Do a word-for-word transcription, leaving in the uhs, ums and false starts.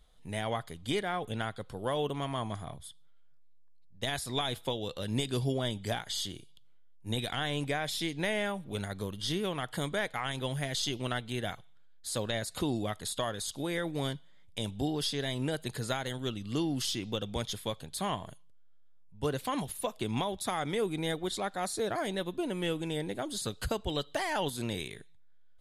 Now I could get out and I could parole to my mama house. That's life for a, a nigga who ain't got shit. Nigga, I ain't got shit now. When I go to jail and I come back, I ain't gonna have shit when I get out. So that's cool. I can start at square one, and bullshit ain't nothing because I didn't really lose shit but a bunch of fucking time. But if I'm a fucking multi-millionaire, which like I said, I ain't never been a millionaire, nigga. I'm just a couple of thousandaire.